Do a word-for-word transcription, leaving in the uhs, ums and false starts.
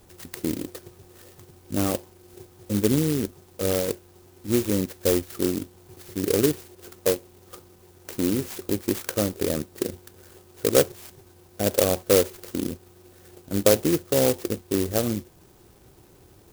completed. Now, in the new uh, user interface, we see a list of keys which is currently empty. So let's add our first key. And by default, if we haven't